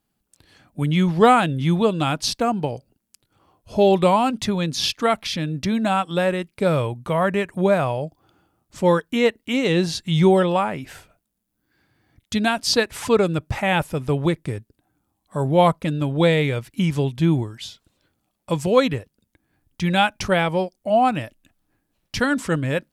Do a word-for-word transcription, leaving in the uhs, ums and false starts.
When you run, you will not stumble. Hold on to instruction, do not let it go. Guard it well, for it is your life. Do not set foot on the path of the wicked, or walk in the way of evildoers. Avoid it. Do not travel on it. Turn from it